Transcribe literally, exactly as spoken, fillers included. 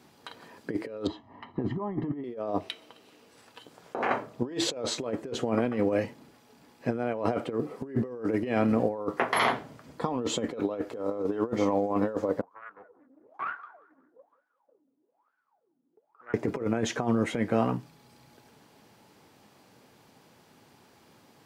because it's going to be uh, recessed like this one anyway, and then I will have to reburr it again or countersink it like uh, the original one here if I can find it. I like to put a nice countersink on them.